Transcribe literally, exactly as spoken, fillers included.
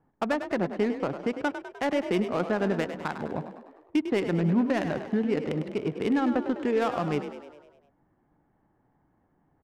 Og hvad skal der til for at sikre, at F N også er relevant fremover? Vi taler med nuværende og tidligere danske F N-ambassadører om et